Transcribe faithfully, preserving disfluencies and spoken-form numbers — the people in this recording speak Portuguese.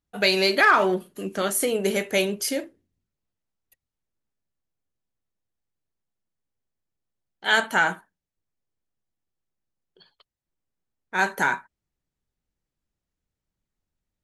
bem legal. Então, assim, de repente. Ah, tá. Ah, tá.